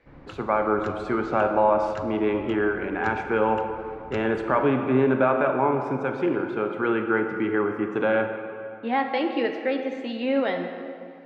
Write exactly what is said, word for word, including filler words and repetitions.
Survivors of suicide loss meeting here in Asheville, and it's probably been about that long since I've seen her, so it's really great to be here with you today. Yeah, thank you. It's great to see you, and